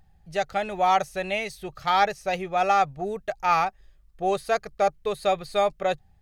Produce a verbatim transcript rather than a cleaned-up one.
जखन वार्ष्णेय सुखाड़ सहिवला बूट आ पोषक तत्व सबसँ प्रचुर